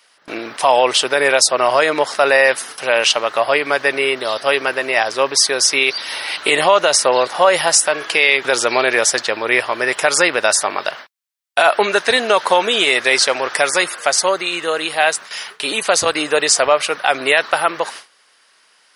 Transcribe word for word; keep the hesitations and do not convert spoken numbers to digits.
فعال شدن رسانه‌های مختلف، شبکه‌های مدنی، نهادهای مدنی، احزاب سیاسی، اینها دستاوردهایی هستند که در زمان ریاست جمهوری حامد کرزی به دست آمده. عمدترین ناکامی رئیس جمهور کرزی فساد اداری هست که این فساد اداری سبب شد امنیت به هم بخ...